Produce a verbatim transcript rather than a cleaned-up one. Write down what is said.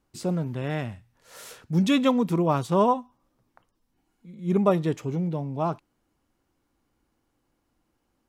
있었는데 문재인 정부 들어와서 이른바 이제 조중동과